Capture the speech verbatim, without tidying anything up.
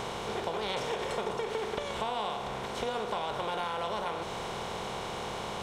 ผมเองก็เชื่อมต่อธรรมดาเราก็ทำ